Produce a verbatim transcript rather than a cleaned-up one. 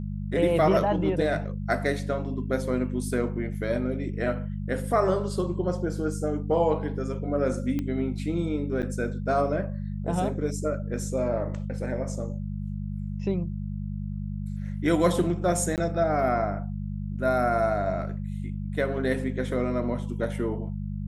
Ele É fala, quando verdadeiro, tem né? a, a questão do, do pessoal indo para o céu, para o inferno, ele é, é falando sobre como as pessoas são hipócritas, ou como elas vivem mentindo, etc e tal, né? É Aham, sempre essa, essa, essa relação. sim. E eu gosto muito da cena da, da que, que a mulher fica chorando a morte do cachorro.